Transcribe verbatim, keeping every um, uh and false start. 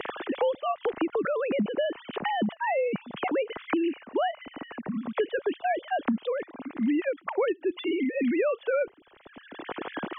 There's lots of people going into this, and I can't wait to see what the Superstars has in store. We have quite the team, and we also have